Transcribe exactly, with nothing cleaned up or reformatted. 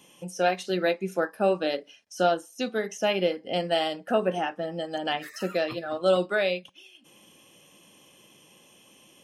And so actually right before COVID. So I was super excited, and then COVID happened, and then I took a, you know, a little break.